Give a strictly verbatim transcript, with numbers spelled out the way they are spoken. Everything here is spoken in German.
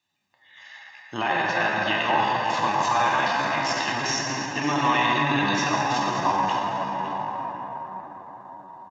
Leider werden jedoch von zahlreichen Extremisten immer neue Hindernisse aufgebaut.